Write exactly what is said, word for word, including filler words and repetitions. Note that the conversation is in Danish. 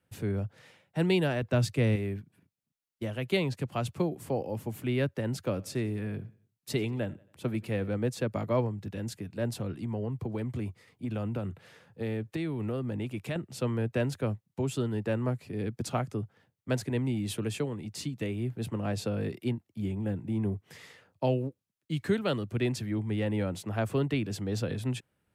føre. Han mener, at der skal, ja, regeringen skal presse på for at få flere danskere til, øh, til England, så vi kan være med til at bakke op om det danske landshold i morgen på Wembley i London. Øh, det er jo noget, man ikke kan som dansker bosiddende i Danmark øh, betragtet. Man skal nemlig i isolation i ti dage, hvis man rejser ind i England lige nu. Og i kølvandet på det interview med Jan E. Jørgensen har jeg fået en del sms'er. Jeg synes,